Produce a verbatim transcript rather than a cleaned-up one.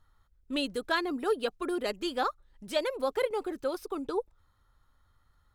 మీ దుకాణంలో ఎప్పుడూ రద్దీగా, జనం ఒకరినొకరు తోసుకుంటూ.